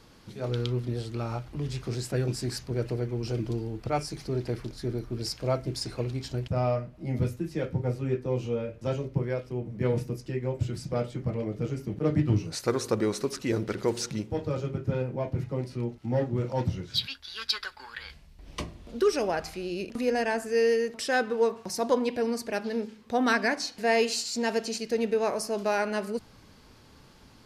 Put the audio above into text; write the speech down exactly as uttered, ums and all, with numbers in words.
ale również dla ludzi korzystających z Powiatowego Urzędu Pracy, który tutaj funkcjonuje, który jest poradni psychologicznej. Ta inwestycja pokazuje to, że Zarząd Powiatu Białostockiego przy wsparciu parlamentarzystów robi dużo. Starosta białostocki Jan Perkowski. Po to, żeby te łapy w końcu mogły odżyć. Dźwig jedzie do góry. Dużo łatwiej. Wiele razy trzeba było osobom niepełnosprawnym pomagać wejść, nawet jeśli to nie była osoba na wóz.